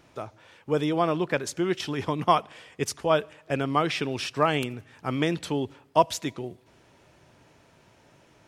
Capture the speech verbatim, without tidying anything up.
Whether you want to look at it spiritually or not, it's quite an emotional strain, a mental obstacle.